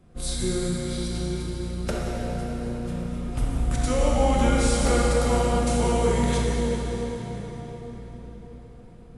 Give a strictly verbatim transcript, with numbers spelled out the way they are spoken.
Kto